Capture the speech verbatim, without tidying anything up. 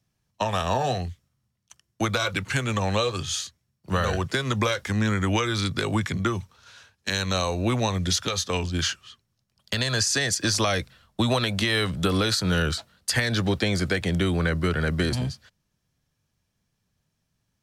on our own without depending on others. Right. You know, within the black community, what is it that we can do? And uh, we want to discuss those issues. And in a sense, it's like we want to give the listeners tangible things that they can do when they're building their business. Mm-hmm.